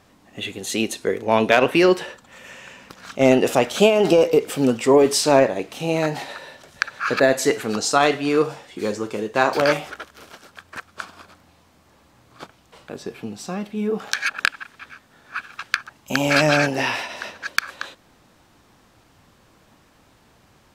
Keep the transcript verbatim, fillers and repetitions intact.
As you can see, it's a very long battlefield. And if I can get it from the droid side, I can. But that's it from the side view, if you guys look at it that way. That's it from the side view. And